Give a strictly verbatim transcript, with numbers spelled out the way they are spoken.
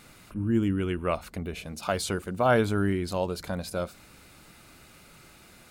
really, really rough conditions, high surf advisories, all this kind of stuff.